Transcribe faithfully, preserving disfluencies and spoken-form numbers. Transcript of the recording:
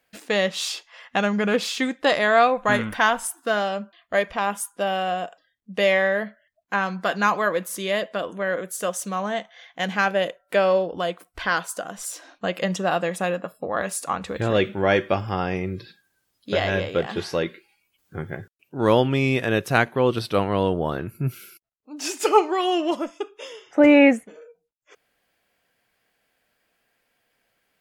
fish, and I'm gonna shoot the arrow right mm. past the right past the bear, um, but not where it would see it, but where it would still smell it, and have it go like past us, like into the other side of the forest onto a tree. Yeah, like right behind the yeah, head, yeah, but yeah. just like okay. Roll me an attack roll. Just don't roll a one. Just don't roll a one, please.